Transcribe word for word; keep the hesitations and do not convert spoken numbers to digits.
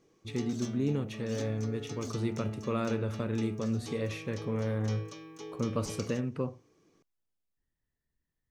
Ce di Dublino c'è invece qualcosa di particolare da fare lì quando si esce come, come passatempo?